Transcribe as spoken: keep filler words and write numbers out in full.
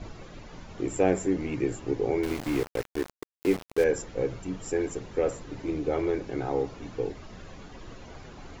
Decisive leaders would only be effective if there's a deep sense of trust between government and our people.